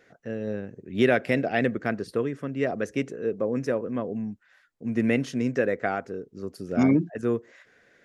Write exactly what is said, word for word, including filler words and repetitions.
Äh, jeder kennt eine bekannte Story von dir, aber es geht äh, bei uns ja auch immer um, um den Menschen hinter der Karte sozusagen. Mhm. Also